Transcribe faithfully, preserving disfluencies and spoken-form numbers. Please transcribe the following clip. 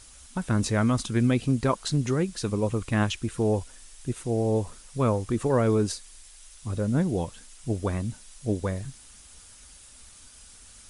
I fancy I must have been making ducks and drakes of a lot of cash before, before, well, before I was, I don't know what, or when, or where.